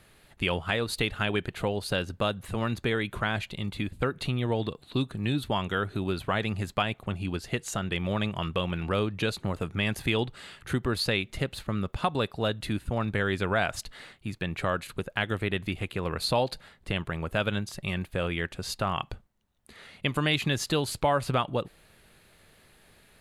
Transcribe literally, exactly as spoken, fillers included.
The Ohio State Highway Patrol says Bud Thornsberry crashed into thirteen-year-old Luke Newswanger, who was riding his bike when he was hit Sunday morning on Bowman Road, just north of Mansfield. Troopers say tips from the public led to Thornberry's arrest. He's been charged with aggravated vehicular assault, tampering with evidence, and failure to stop. Information is still sparse about what